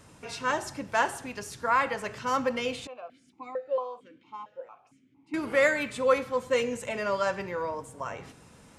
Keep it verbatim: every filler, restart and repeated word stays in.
Chest could best be described as a combination of sparkles and pop rocks. Two very joyful things in an eleven-year-old's life.